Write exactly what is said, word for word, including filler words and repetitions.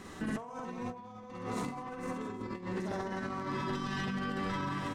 Before you walk the smartest dude in town.